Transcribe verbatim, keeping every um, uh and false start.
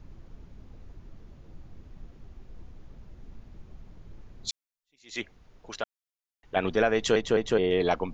Sí, sí, sí, justo. La Nutella, de hecho, hecho, hecho, eh, la compré